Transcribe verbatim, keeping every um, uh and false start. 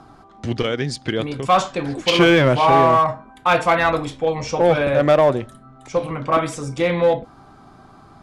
Буда един спрятел. Ми това ще го хвърля. Ще има, ще има. Ай, това няма да го използвам, защото е... Емероди. Защото ме прави с гейммод.